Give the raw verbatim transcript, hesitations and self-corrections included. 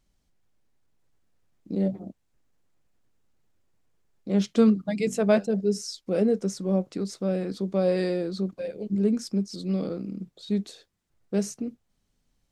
Ja, ja, stimmt. Dann geht es ja weiter bis, wo endet das überhaupt, die U zwei? So bei, so bei unten links mit so nur Südwesten.